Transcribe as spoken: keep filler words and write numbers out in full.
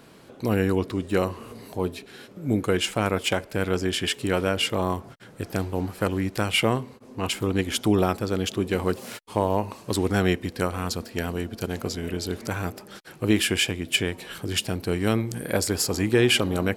Nagyon jól tudja, hogy munka és fáradtság, tervezés és kiadása egy templom felújítása. Másfelől mégis túllát ezen, és tudja, hogy ha az Úr nem építi a házat, hiába építenek az őrözők. Tehát a végső segítség az Istentől jön, ez lesz az ige is, ami a